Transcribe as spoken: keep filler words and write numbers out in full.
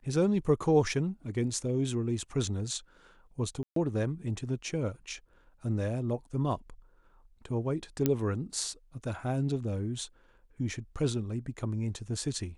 His only precaution against those released prisoners was to order them into the church, and there lock them up, to await deliverance at the hands of those who should presently be coming into the city.